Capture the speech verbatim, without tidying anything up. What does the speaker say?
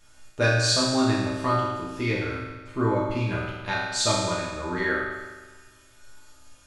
Then someone in the front of the theater threw a peanut at someone in the rear.